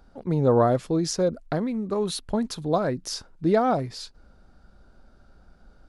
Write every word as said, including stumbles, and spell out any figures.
I don't mean the rifle, he said. I mean those points of lights. The eyes.